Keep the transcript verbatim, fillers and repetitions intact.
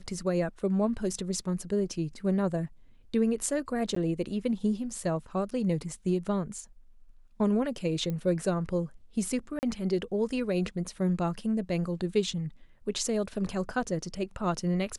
his way up from one post of responsibility to another, doing it so gradually that even he himself hardly noticed the advance. On one occasion, for example, he superintended all the arrangements for embarking the Bengal Division, which sailed from Calcutta to take part in an expedition